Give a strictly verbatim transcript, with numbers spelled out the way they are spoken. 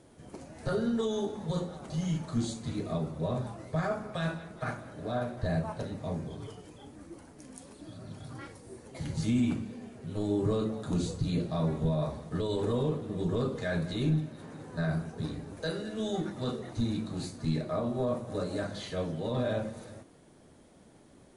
Telu wedi Gusti Allah, papat takwa dhateng Allah. Siji nurut Gusti Allah, loro nurut Kanjeng Nabi, telu wedi Gusti Allah wa yakhsyallaha